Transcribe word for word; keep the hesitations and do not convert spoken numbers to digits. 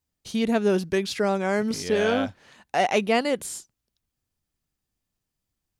he'd have those big strong arms yeah. too. I, again, it's